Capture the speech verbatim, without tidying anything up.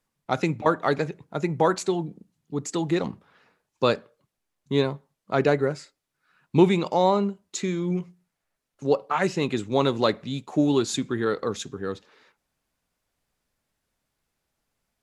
I think Bart. I, th- I think Bart still would still get him, but you know, I digress. Moving on to what I think is one of like the coolest superhero or superheroes.